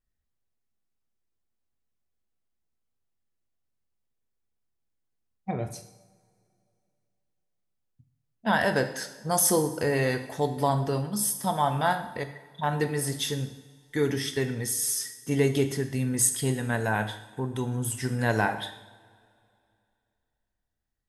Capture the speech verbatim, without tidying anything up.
Evet. Ya evet, nasıl e, kodlandığımız tamamen e, kendimiz için görüşlerimiz, dile getirdiğimiz kelimeler, kurduğumuz cümleler.